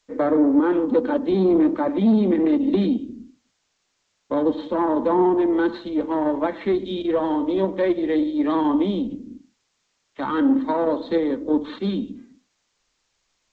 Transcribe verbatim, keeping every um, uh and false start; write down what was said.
برومند قدیم قدیم ملی با استادان مسیحا وش ایرانی و غیر ایرانی که انفاس قدسی